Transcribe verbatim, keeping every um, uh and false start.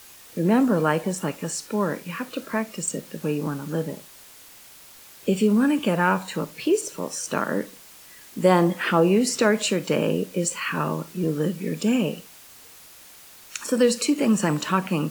Remember, life is like a sport. You have to practice it the way you want to live it. If you want to get off to a peaceful start, then how you start your day is how you live your day. So there's two things I'm talking